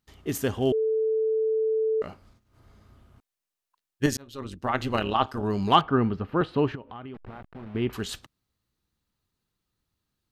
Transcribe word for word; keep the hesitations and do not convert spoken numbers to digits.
It's the whole. This episode is brought to you by Locker Room. Locker Room is the first social audio platform made for sports.